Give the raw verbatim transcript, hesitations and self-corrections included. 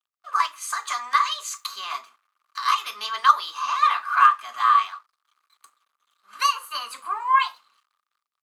Like such a nice kid. I didn't even know he had a crocodile. This is great.